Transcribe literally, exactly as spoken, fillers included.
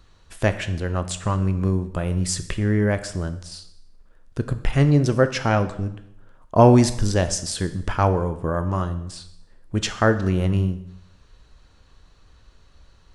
Affections are not strongly moved by any superior excellence. The companions of our childhood always possess a certain power over our minds, which hardly any